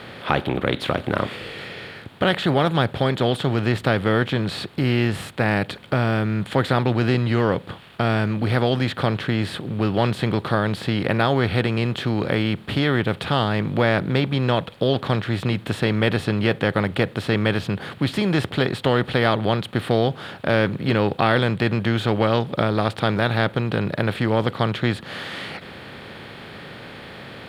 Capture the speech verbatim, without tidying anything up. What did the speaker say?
hiking rates right now. But actually, one of my points also with this divergence is that, um, for example, within Europe, um, we have all these countries with one single currency, and now we're heading into a period of time where maybe not all countries need the same medicine, yet they're going to get the same medicine. We've seen this play, story play out once before. Uh, you know, Ireland didn't do so well uh, last time that happened, and, and a few other countries.